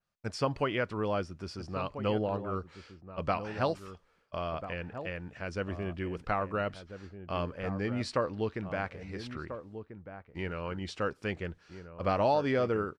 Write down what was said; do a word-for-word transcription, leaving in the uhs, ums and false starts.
At some point, you have to realize that this is not no longer about health. Uh, and health, and has everything to do with power grabs, um, and then you start looking back at history, you know, and you start thinking about all the other